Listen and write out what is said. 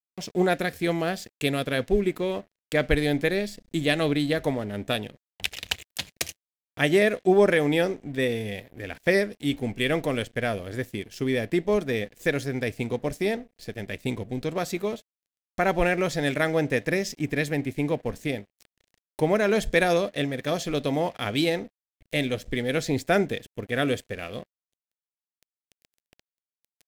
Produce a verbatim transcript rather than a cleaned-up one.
una atracción más que no atrae público, que ha perdido interés y ya no brilla como en antaño. Ayer hubo reunión de, de la Fed y cumplieron con lo esperado, es decir, subida de tipos de cero coma setenta y cinco por ciento, setenta y cinco puntos básicos, para ponerlos en el rango entre tres y tres coma veinticinco por ciento. Como era lo esperado, el mercado se lo tomó a bien en los primeros instantes, porque era lo esperado.